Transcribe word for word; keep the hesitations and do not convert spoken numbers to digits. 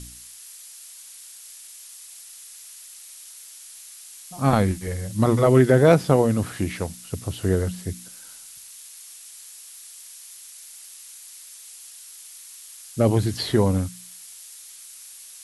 Ah, eh, ma lavori da casa o in ufficio, se posso chiedersi? La posizione.